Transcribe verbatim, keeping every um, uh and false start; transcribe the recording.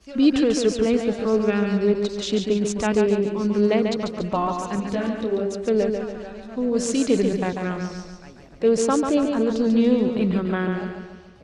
Beatrice replaced the program which she'd been studying on the ledge of the box and turned towards Philip, who was seated in the background. There was something a little new in her manner.